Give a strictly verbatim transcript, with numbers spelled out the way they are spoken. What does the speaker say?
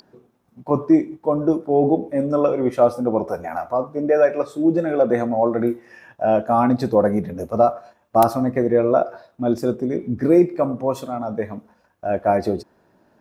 കൊത്തി കൊണ്ടുപോകും എന്നുള്ള ഒരു വിശ്വാസത്തിൻ്റെ പുറത്ത് തന്നെയാണ്. അപ്പോൾ അതിൻ്റേതായിട്ടുള്ള സൂചനകൾ അദ്ദേഹം ഓൾറെഡി കാണിച്ചു തുടങ്ങിയിട്ടുണ്ട്. ഇപ്പോൾ ദാ ബാഴ്സലോണയ്ക്കെതിരെയുള്ള മത്സരത്തിൽ ഗ്രേറ്റ് കമ്പോഷറാണ് അദ്ദേഹം കാഴ്ചവെച്ചത്.